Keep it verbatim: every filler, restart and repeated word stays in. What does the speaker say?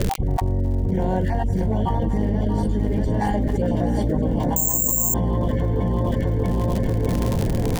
God has promised to protect us from all.